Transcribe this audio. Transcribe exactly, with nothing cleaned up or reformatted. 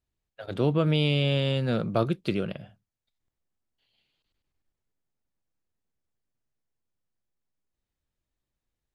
なんかドーパミンバグってるよね。